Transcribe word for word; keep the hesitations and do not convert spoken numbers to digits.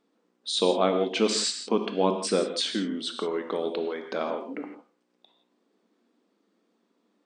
So I will just put ones and twos going all the way down.